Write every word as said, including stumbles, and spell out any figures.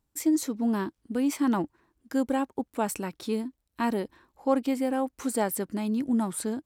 बांसिन सुबुङा बै सानाव गोब्राब उपवास लाखियो आरो हर गेजेराव फुजा जोबनायनि उनावसो